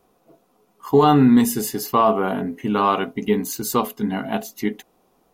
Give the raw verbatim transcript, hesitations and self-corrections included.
Juan misses his father and Pilar begins to soften her attitude.